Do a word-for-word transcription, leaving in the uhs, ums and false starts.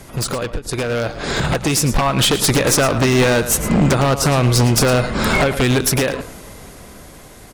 And Scotty put together a, a decent partnership to get us out the uh, the hard times, and uh, hopefully look to get